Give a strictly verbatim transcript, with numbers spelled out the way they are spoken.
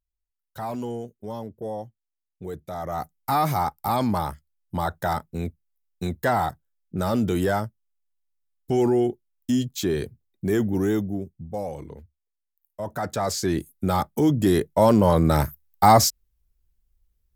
Kanu Nwankwo nwetara aha ama maka nke a na ndụ ya pụrụ iche n'egwuregwu bọọlụ, ọkachasị n'oge ọ nọ na Arsenal.